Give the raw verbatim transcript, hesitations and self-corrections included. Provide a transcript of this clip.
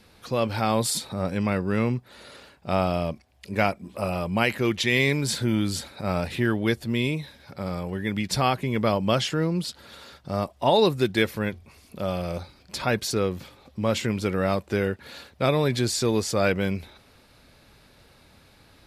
Clubhouse uh, in my room. Uh, got uh, Mike O'James, who's uh, here with me. Uh, we're going to be talking about mushrooms, uh, all of the different uh, types of mushrooms that are out there, not only just psilocybin.